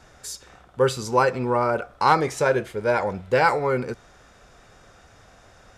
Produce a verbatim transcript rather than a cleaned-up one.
versus Lightning Rod. I'm excited for that one. That one is